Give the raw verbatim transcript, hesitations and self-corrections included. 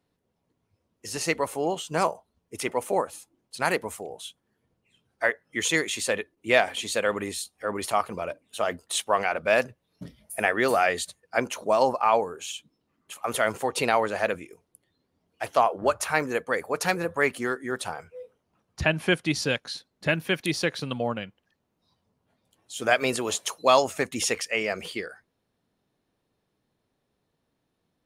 Is this April Fool's? No, it's April fourth. It's not April Fool's. Are, you're serious? She said, yeah. She said, everybody's, everybody's talking about it. So I sprung out of bed and I realized I'm twelve hours. I'm sorry. I'm fourteen hours ahead of you. I thought, what time did it break? What time did it break your, your time? ten fifty-six, ten fifty-six in the morning. So that means it was twelve fifty-six a m here.